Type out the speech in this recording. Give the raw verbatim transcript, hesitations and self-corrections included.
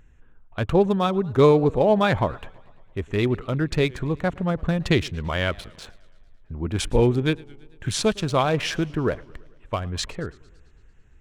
I told them I would go with all my heart if they would undertake to look after my plantation in my absence, and would dispose of it to such as I should direct if I miscarried.